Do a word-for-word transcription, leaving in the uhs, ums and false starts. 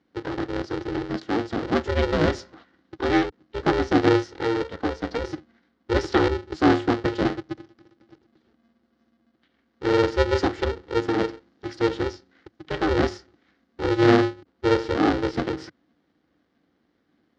uh, something like this, right? So what you can do is, again, click on the settings and click on settings. This time, search for picture. Now, see this option inside extensions. Click on this, and here is your settings.